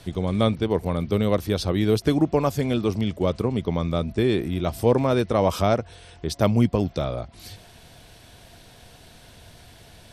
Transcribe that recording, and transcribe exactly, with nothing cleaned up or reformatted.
mi comandante, por Juan Antonio García Sabido. Este grupo nace en el dos mil cuatro, mi comandante, y la forma de trabajar está muy pautada.